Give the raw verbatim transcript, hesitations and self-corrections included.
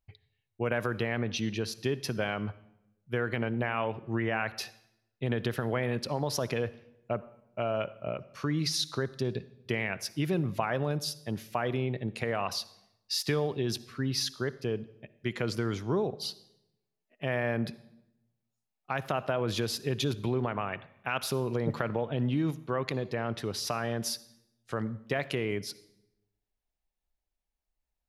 whatever damage you just did to them, they're going to now react in a different way. And it's almost like a, a, a, a pre-scripted dance. Even violence and fighting and chaos still is pre-scripted because there's rules. And I thought that was just, it just blew my mind. Absolutely incredible. And you've broken it down to a science from decades